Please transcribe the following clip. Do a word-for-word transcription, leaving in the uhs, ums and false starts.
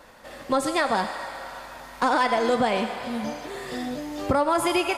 Maksudnya apa? Oh, ada lebay. Promosi dikit.